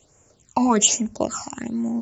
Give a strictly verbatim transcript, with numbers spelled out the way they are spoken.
Очень плохая музыка.